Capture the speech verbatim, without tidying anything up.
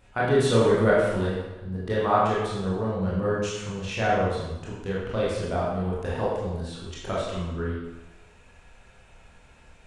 I did so regretfully, and the dim objects in the room emerged from the shadows and took their place about me with the helpfulness which custom breeds.